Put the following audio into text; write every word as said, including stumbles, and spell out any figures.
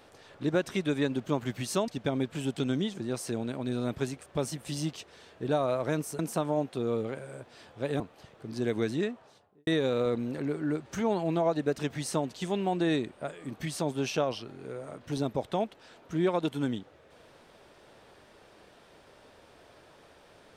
Les batteries deviennent de plus en plus puissantes, ce qui permet plus d'autonomie. Je veux dire, c'est, on, est, on est dans un principe physique. Et là, rien ne s'invente, euh, rien, comme disait Lavoisier. Et euh, le, le, plus on, on aura des batteries puissantes qui vont demander une puissance de charge euh, plus importante, plus il y aura d'autonomie.